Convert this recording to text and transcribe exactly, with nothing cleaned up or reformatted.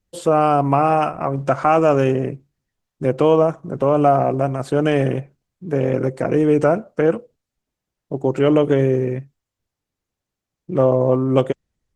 poderosa, más aventajada de, de todas, de todas la- las naciones de- del Caribe y tal, pero ocurrió lo que, lo, lo que